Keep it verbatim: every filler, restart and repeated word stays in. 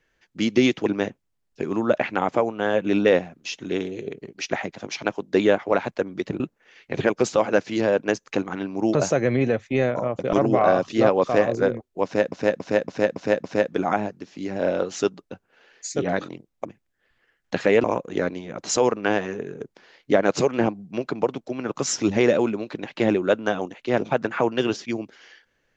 بدية والمال، فيقولوا لا احنا عفونا لله مش ل... مش لحاجه، فمش هناخد دية ولا حتى من بيت ال... يعني تخيل قصه واحده فيها ناس تتكلم عن المروءه. قصة جميلة فيها اه اه في المروءه أربع فيها أخلاق وفاء عظيمة. وفاء وفاء وفاء وفاء وفاء, وفاء بالعهد، فيها صدق. صدق. يعني تخيل يعني اتصور انها يعني اتصور انها ممكن برضو تكون من القصص الهائله قوي اللي ممكن نحكيها لاولادنا او نحكيها لحد نحاول نغرس فيهم